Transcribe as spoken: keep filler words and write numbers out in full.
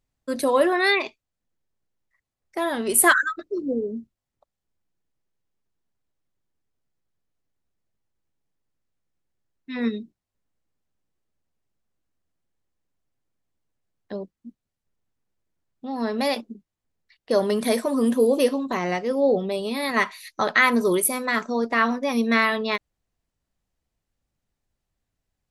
Từ chối luôn ấy. Cái là bị sợ lắm. Ừ. Ừ. Ừ, đúng rồi. Mấy lại kiểu mình thấy không hứng thú vì không phải là cái gu của mình ấy, nên là còn ai mà rủ đi xem ma thôi tao không xem phim ma đâu nha.